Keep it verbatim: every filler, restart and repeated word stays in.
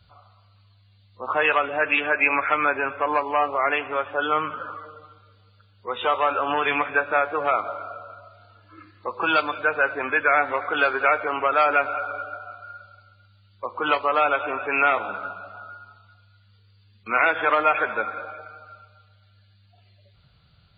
وخير الهدي هدي محمد صلى الله عليه وسلم، وشر الأمور محدثاتها، وكل محدثة بدعة، وكل بدعة ضلالة، وكل ضلالة في النار. معاشر الأحبة،